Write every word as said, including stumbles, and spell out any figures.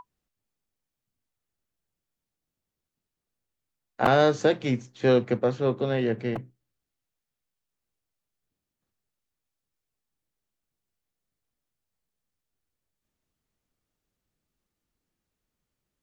Ah, Saki, pero ¿qué pasó con ella? ¿Qué?